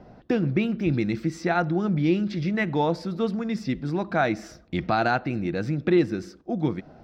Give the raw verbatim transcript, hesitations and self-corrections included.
também tem beneficiado o ambiente de negócios dos municípios locais. E para atender as empresas, o governo